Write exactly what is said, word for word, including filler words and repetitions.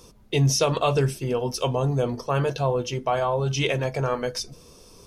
In some other fields, among them climatology, biology and economics.